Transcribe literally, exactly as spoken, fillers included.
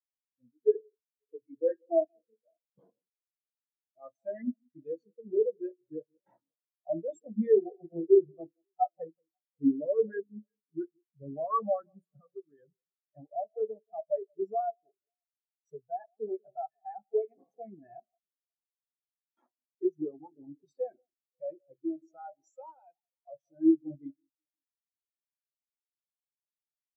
And we do. So be very conscious of that. Now, saying this is a little bit different. On this one here, what we're going to do is we're going to take the lower margins, the lower margins of the ribs, and we're also going to palpate the xiphoid. So that point, about halfway in between that, is where we're going to center. Okay? Again, side to side, our center is going to be